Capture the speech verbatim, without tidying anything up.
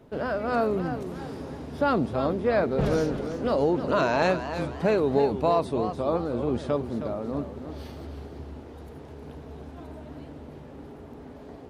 Uh, sometimes, yeah, but uh, not all. No, people walk past all the time. There's always something going on.